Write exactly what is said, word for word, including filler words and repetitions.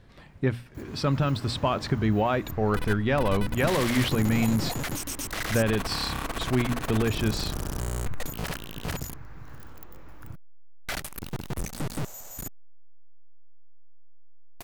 If sometimes the spots could be white, or if they're yellow, yellow usually means that it's sweet, delicious.